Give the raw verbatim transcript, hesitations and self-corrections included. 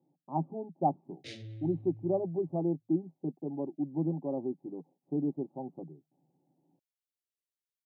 আসন চারশো উনিশশো চুরানব্বই সালের তেইশ সেপ্টেম্বর উদ্বোধন করা হয়েছিল সে দেশের সংসদে।